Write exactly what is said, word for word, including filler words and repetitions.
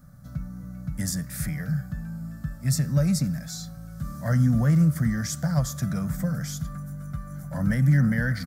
Is it fear? Is it laziness? Are you waiting for your spouse to go first? Or maybe your marriage